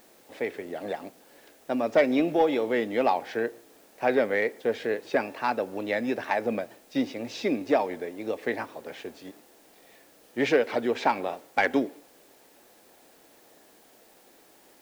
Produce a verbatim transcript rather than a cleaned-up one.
沸沸扬扬。那么在宁波有位女老师，她认为这是向她的五年级的孩子们进行性教育的一个非常好的时机，于是她就上了百度。